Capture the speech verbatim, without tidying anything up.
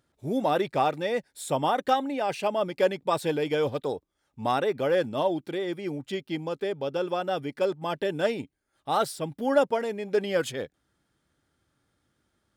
હું મારી કારને સમારકામની આશામાં મિકેનિક પાસે લઈ ગયો હતો, મારે ગળે ન ઉતરે એવી ઊંચી કિંમતે બદલવાના વિકલ્પ માટે નહીં! આ સંપૂર્ણપણે નિંદનીય છે.